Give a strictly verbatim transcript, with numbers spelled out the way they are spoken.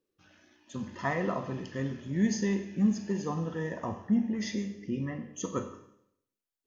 zum Teil auf religiöse, insbesondere auf biblische Themen zurück.